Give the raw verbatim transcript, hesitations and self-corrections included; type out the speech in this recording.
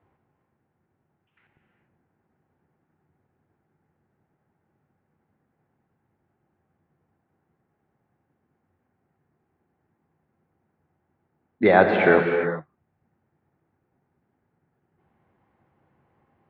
Yeah, that's true.